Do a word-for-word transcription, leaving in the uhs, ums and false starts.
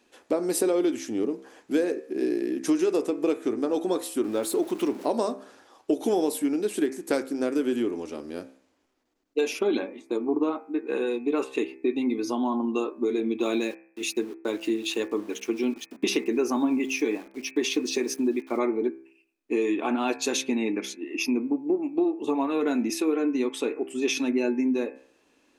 Ben mesela öyle düşünüyorum ve e, çocuğa da tabii bırakıyorum. Ben okumak istiyorum derse okuturum ama okumaması yönünde sürekli telkinlerde veriyorum hocam ya. Ya şöyle işte burada e, biraz şey dediğin gibi zamanında böyle müdahale işte belki şey yapabilir. Çocuğun işte bir şekilde zaman geçiyor yani. üç beş yıl içerisinde bir karar verip e, hani ağaç yaşken eğilir. Şimdi bu, bu, bu zamanı öğrendiyse öğrendi. Yoksa otuz yaşına geldiğinde